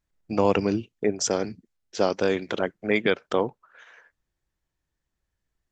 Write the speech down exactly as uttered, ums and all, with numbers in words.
Normal इंसान ज्यादा interact नहीं करता हूँ।